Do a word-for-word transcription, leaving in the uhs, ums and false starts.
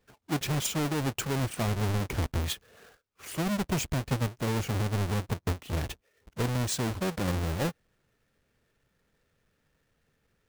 which has sold over twenty-five million copies. From the perspective of those who haven't read the book yet, they may say, hold on there.